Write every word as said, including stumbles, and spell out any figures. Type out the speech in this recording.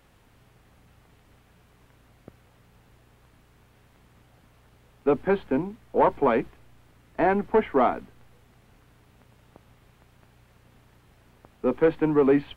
the piston or plate, and push rod. The piston release